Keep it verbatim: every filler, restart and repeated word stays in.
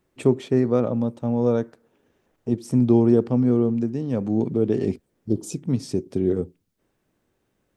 Çok şey var ama tam olarak hepsini doğru yapamıyorum dedin ya, bu böyle ek- eksik mi hissettiriyor?